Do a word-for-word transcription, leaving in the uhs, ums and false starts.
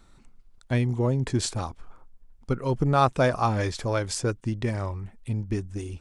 I am going to stop, but open not thy eyes till I have set thee down and bid thee.